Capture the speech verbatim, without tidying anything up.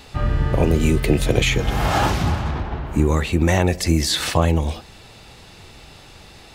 Only you can finish it. You are humanity's final